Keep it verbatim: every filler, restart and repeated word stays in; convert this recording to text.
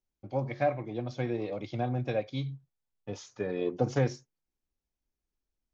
me puedo quejar porque yo no soy de, originalmente de aquí. Este, entonces,